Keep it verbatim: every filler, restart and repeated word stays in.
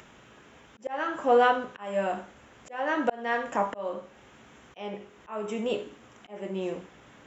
Jalan Kolam Ayer Jalan Benaan Kapal and Aljunied Avenue